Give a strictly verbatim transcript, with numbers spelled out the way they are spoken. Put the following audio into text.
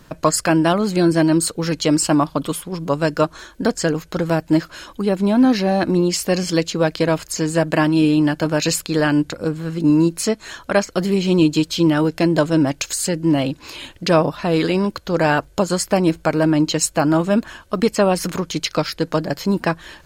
Po skandalu związanym z użyciem samochodu służbowego do celów prywatnych ujawniono, że minister zleciła kierowcy zabranie jej na towarzyski lunch w winnicy oraz odwiezienie dzieci na weekendowy mecz w Sydney. Jo Haley, która pozostanie w parlamencie stanowym, obiecała zwrócić koszty podatnika